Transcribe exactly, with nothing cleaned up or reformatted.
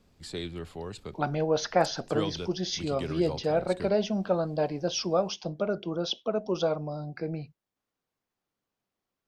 La meua escassa predisposició a viatjar requereix un calendari de suaus temperatures per a posar-me en camí.